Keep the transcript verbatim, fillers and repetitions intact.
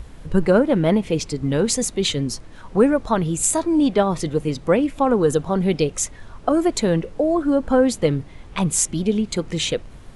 Pagoda manifested no suspicions, whereupon he suddenly darted with his brave followers upon her decks, overturned all who opposed them, and speedily took the ship.